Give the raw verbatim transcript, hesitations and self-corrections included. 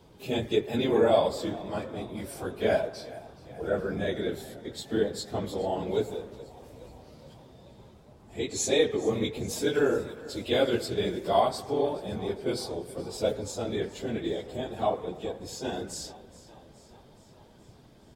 can't get anywhere else, it might make you forget whatever negative experience comes along with it. I hate to say it, but when we consider together today the Gospel and the Epistle for the second Sunday of Trinity, I can't help but get the sense